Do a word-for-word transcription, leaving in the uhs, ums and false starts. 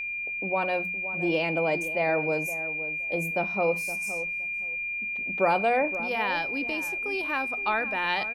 one of one the Andalites the there was, there was is the host's the host brother. Yeah, we basically have Arbat,